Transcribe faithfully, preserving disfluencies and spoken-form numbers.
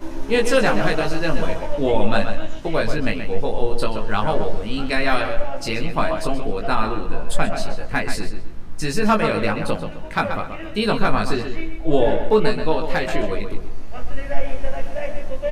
因为这两派都是认为我们不管是美国或欧洲，然后我们应该要减缓中国大陆的窜起的态势。只是他们有两种看法，第一种看法是我不能够太去围堵，